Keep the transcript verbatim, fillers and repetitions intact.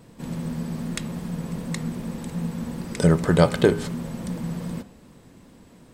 that are productive.